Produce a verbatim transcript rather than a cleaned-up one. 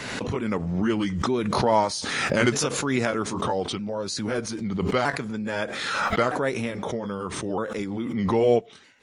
put in a really good cross, and it's a free header for Carlton Morris, who heads it into the back of the net, back right-hand corner for a Luton goal.